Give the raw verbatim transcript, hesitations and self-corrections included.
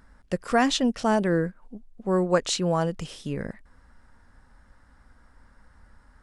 The crash and clatter were what she wanted to hear.